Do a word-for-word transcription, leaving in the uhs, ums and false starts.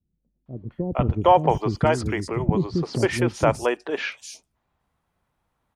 At the top of the skyscraper was a suspicious satellite dish.